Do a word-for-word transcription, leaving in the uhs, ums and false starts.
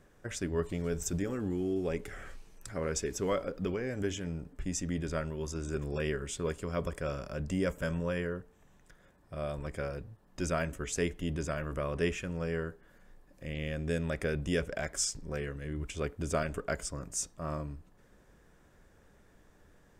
actually working with. So the only rule, like, how would I say it? So I, the way I envision P C B design rules is in layers. So like you'll have like a, a D F M layer, um, like a design for safety, design for validation layer, and then like a D F X layer maybe, which is like design for excellence. Um,